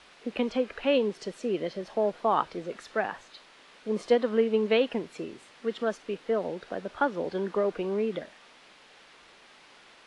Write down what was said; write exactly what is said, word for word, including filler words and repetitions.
who can take pains to see that his whole thought is expressed, instead of leaving vacancies which must be filled by the puzzled and groping reader.